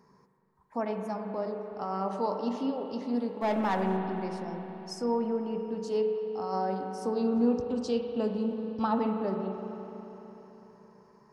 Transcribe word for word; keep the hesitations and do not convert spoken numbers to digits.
For example, uh, for if you if you require Maven integration, so you need to check uh, so you need to check plugin Maven plugin.